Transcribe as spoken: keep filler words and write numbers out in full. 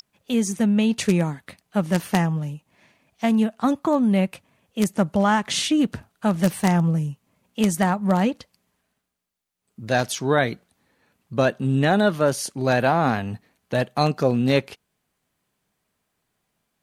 is the matriarch of the family, and your Uncle Nick is the black sheep of the family. Is that right? That's right. But none of us let on that Uncle Nick